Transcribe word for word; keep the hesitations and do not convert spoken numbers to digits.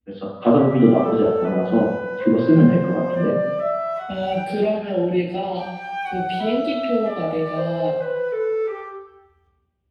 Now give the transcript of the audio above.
그래서 가성비도 나쁘지 않아서 그거 쓰면 될 것 같은데. 아, 그러면 우리가 그 비행기표 가격가